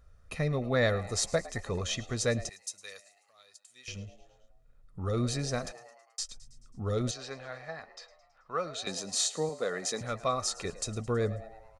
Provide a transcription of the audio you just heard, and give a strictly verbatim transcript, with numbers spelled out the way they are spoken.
became aware of the spectacle she presented to their surprised vision. Roses at her breast, roses in her hat, roses and strawberries in her basket to the brim.